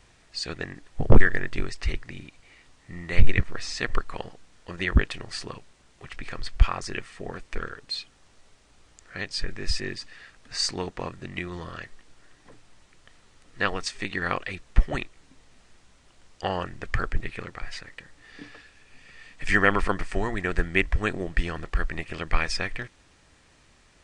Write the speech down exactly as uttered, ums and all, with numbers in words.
So then what we're going to do is take the negative reciprocal of the original slope, which becomes positive four thirds. Right? So this is the slope of the new line. Now let's figure out a point on the perpendicular bisector. If you remember from before, we know the midpoint will be on the perpendicular bisector.